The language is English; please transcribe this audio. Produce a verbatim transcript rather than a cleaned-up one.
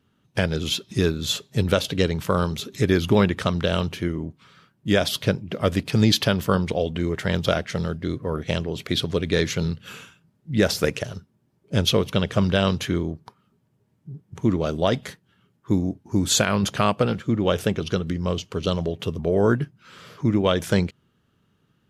and is is investigating firms, it is going to come down to, yes, can are the can these ten firms all do a transaction or do or handle this piece of litigation? Yes, they can. And so it's going to come down to, who do I like? Who who sounds competent? Who do I think is going to be most presentable to the board? Who do I think